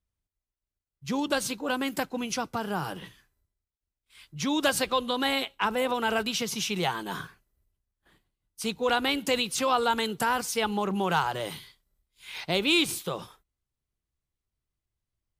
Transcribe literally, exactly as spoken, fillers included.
Giuda sicuramente cominciò a parlare. Giuda, secondo me, aveva una radice siciliana. Sicuramente iniziò a lamentarsi e a mormorare. Hai visto?